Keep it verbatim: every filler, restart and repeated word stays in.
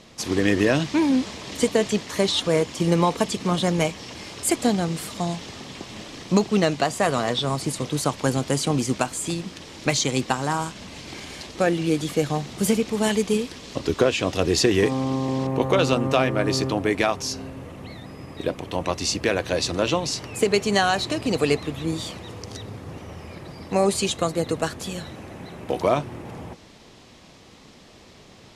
Vous l'aimez bien? Mmh. C'est un type très chouette, il ne ment pratiquement jamais. C'est un homme franc. Beaucoup n'aiment pas ça dans l'agence, ils sont tous en représentation, bisous par-ci, ma chérie par-là. Paul, lui, est différent. Vous allez pouvoir l'aider? En tout cas, je suis en train d'essayer. Pourquoi Sondheim a laissé tomber Gartz? Il a pourtant participé à la création de l'agence. C'est Bettina Raschke qui ne voulait plus de lui. Moi aussi, je pense bientôt partir. Pourquoi?